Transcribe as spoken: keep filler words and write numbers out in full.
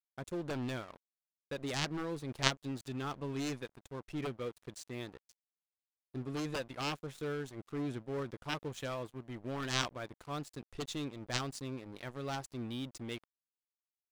I told them no, that the admirals and captains did not believe that the torpedo boats could stand it, and believed that the officers and crews aboard the cockle shells would be worn out by the constant pitching and bouncing and the everlasting need to make